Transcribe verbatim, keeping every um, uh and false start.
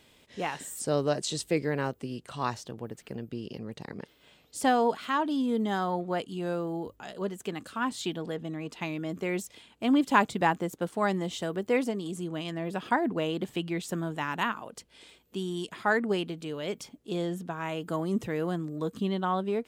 Yes. So that's just figuring out the cost of what it's going to be in retirement. So how do you know what you what it's going to cost you to live in retirement? There's, and we've talked about this before in this show, but there's an easy way and there's a hard way to figure some of that out. The hard way to do it is by going through and looking at all of your